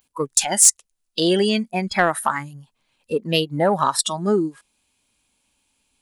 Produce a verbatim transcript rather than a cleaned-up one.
Grotesque, alien, and terrifying, it made no hostile move.